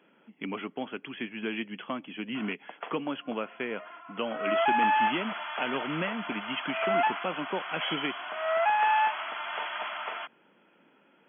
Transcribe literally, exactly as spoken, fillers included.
Et moi, je pense à tous ces usagers du train qui se disent « Mais comment est-ce qu'on va faire dans les semaines qui viennent ?» alors même que les discussions ne sont pas encore achevées.